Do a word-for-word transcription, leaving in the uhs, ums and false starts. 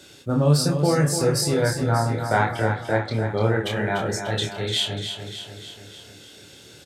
The most important socioeconomic factor affecting voter turnout is education.